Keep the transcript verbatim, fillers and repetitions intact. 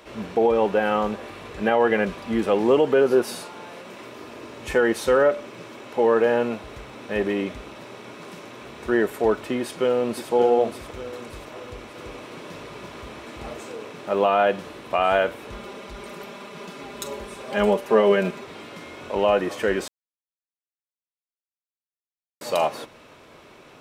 boil down. And now we're going to use a little bit of this cherry syrup, pour it in, maybe three or four teaspoons full. I lied, five. And we'll throw in a lot of these cherry sauce.